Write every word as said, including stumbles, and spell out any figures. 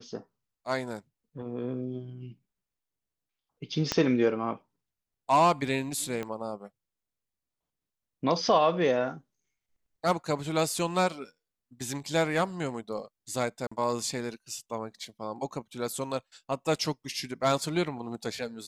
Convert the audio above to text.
Aynen. Ee, ikinci Selim diyorum abi. A birinci Süleyman abi. Nasıl abi ya? Ya bu kapitülasyonlar bizimkiler yanmıyor muydu o? Zaten bazı şeyleri kısıtlamak için falan. O kapitülasyonlar hatta çok güçlüydü. Ben hatırlıyorum bunu Müteşem